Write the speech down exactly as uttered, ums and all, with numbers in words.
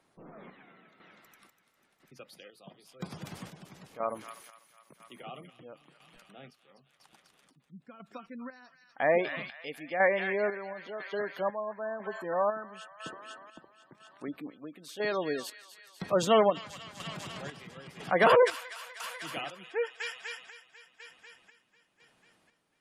He's upstairs, obviously. Got him. You got him? Yep. Nice, bro. You got a fucking rat. Hey, hey, if you got any other ones up there, come on down with your arms. We can we can settle this. Oh, there's another one. Where is he? Where is he? I got him. You got him?